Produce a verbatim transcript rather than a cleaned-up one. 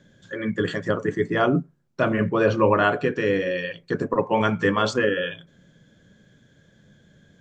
en inteligencia artificial también puedes lograr que te, que te propongan temas de,